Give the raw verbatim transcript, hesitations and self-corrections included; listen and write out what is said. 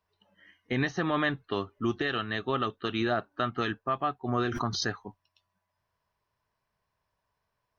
En ese momento, Lutero negó la autoridad tanto del Papa como del Consejo.